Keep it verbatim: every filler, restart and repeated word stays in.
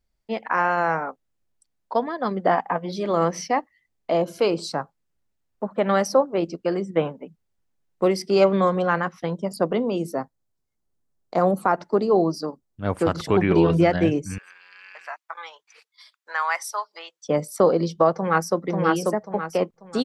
A, como é o nome da a vigilância é, fecha, porque não é sorvete o que eles vendem. Por isso que é o nome lá na frente é sobremesa. É um fato curioso É o que eu fato descobri um curioso, dia né? Hum, desses. Exatamente. Não é sorvete, é so, eles botam lá sobremesa porque é